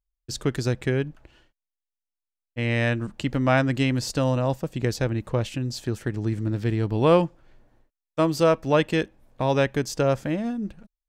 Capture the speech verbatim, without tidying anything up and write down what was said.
as quick as I could. And keep in mind the game is still in alpha. If you guys have any questions, feel free to leave them in the video below. Thumbs up, like it, all that good stuff, and